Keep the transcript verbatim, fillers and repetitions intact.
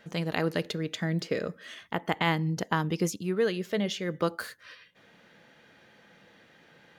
something that I would like to return to at the end, um, because you really, you finish your book